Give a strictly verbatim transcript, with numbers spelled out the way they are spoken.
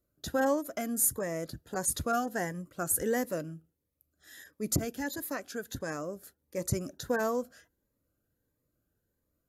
twelve n squared plus twelve n plus eleven. We take out a factor of twelve, getting twelve